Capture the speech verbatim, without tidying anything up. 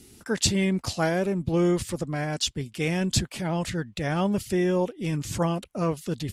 The team, clad in blue for the match, began to counter down the field in front of the defense.